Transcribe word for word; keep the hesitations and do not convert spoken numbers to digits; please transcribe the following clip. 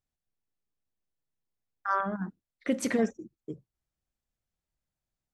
아, 그치, 그럴 수 있지.